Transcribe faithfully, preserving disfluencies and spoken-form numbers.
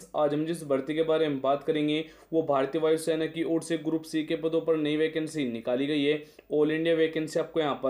आज हम जिस भर्ती के बारे में बात करेंगे वो भारतीय वायुसेना की ओर से ग्रुप सी के पदों पर नई वैकेंसी निकाली गई है। ऑल इंडिया वैकेंसी आपको यहाँ पर